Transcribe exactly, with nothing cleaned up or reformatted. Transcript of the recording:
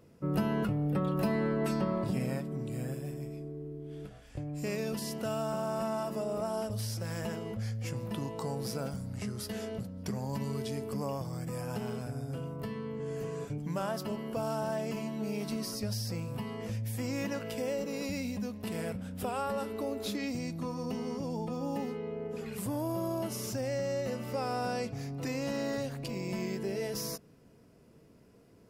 Yeah, yeah. Eu estava lá no céu, junto com os anjos, no trono de glória. Mas meu pai me disse assim: filho querido, quero falar contigo. Você vai ter que descer.